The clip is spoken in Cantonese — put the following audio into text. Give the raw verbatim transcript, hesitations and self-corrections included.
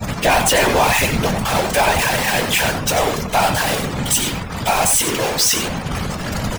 家姐話興隆後街係喺長洲，但係唔知巴士路線。